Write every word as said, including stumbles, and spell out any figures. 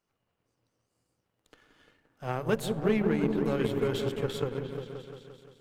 Uh, let's reread those verses just so that